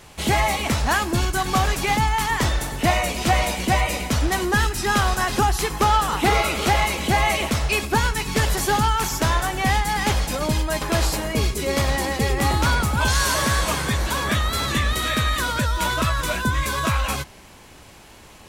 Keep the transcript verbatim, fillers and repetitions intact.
Hey 아무도 모르게 Hey hey hey 내 맘을 전하고 싶어 Hey hey hey 이 밤의 끝에서 사랑해 꿈을 꿀 수 있게